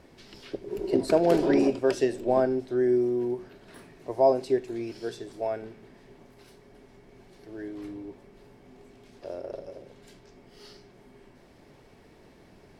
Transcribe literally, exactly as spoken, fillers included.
Can someone read verses one through, or volunteer to read verses one through uh,